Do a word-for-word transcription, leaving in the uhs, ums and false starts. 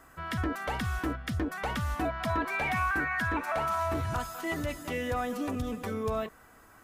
असल के यही दुआ